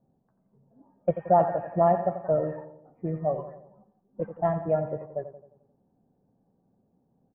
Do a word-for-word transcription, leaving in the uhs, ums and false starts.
It is like the flight of those two hopes, which can be understood.